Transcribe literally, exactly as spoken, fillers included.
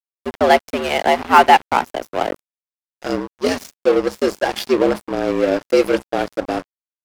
collecting it, like how that process was. Um, yes, so this is actually one of my uh, favorite parts about